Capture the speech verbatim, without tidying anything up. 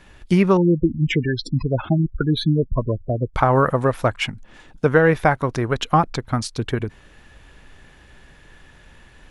Evil will be introduced into the honey-producing republic by the power of reflection, the very faculty which ought to constitute it.